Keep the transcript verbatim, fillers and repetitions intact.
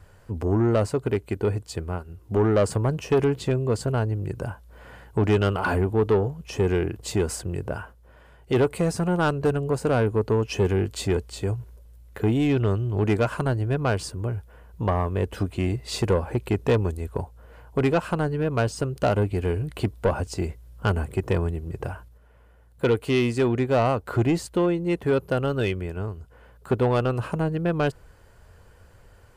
몰라서 그랬기도 했지만 몰라서만 죄를 지은 것은 아닙니다. 우리는 알고도 죄를 지었습니다. 이렇게 해서는 안 되는 것을 알고도 죄를 지었지요. 그 이유는 우리가 하나님의 말씀을 마음에 두기 싫어했기 때문이고 우리가 하나님의 말씀 따르기를 기뻐하지 않았기 때문입니다. 그렇기에 이제 우리가 그리스도인이 되었다는 의미는 그동안은 하나님의 말씀